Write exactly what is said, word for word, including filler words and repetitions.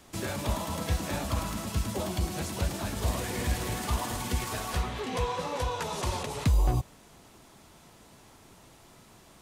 Der Morgen erwacht und es brennt ein Feuer auf dieser Tag.